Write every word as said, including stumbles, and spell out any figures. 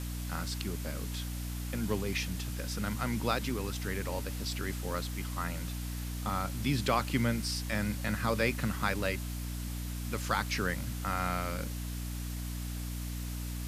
ask you about in relation to this. And I'm, I'm glad you illustrated all the history for us behind uh, these documents and, and how they can highlight the fracturing uh,